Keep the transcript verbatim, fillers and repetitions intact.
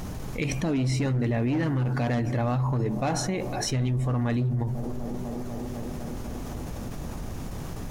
Esta visión de la vida marcará el trabajo de Pace hacia el informalismo.